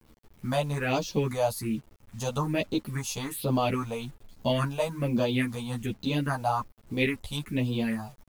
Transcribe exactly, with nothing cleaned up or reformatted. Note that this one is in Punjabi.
ਮੈਂ ਨਿਰਾਸ਼ ਹੋ ਗਿਆ ਸੀ ਜਦੋਂ ਮੈਂ ਇੱਕ ਵਿਸ਼ੇਸ਼ ਸਮਾਰੋਹ ਲਈ ਔਨਲਾਈਨ ਮੰਗਾਈਆਂ ਗਈਆਂ ਜੁੱਤੀਆਂ ਦਾ ਨਾਪ ਮੇਰੇ ਠੀਕ ਨਹੀਂ ਆਇਆ।